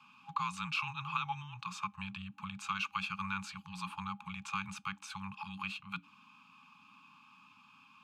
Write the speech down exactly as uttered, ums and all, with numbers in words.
sind schon in Halbermond. Das hat mir die Polizeisprecherin Nancy Rose von der Polizeiinspektion Aurich